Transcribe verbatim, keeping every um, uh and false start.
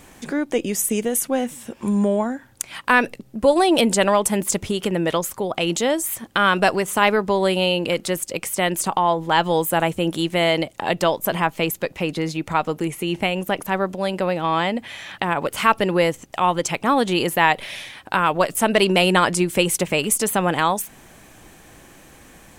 Group that you see this with more? Um, bullying in general tends to peak in the middle school ages, um, but with cyberbullying, it just extends to all levels that I think even adults that have Facebook pages, you probably see things like cyberbullying going on. Uh, what's happened with all the technology is that uh, what somebody may not do face-to-face to someone else,